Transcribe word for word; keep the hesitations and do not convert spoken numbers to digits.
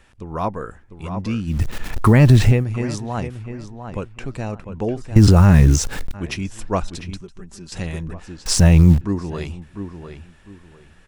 The robber, the robber indeed, granted him his granted life, him his life, but took out but both took his out eyes, which he thrust which into he the prince's hand, saying brutally, saying brutally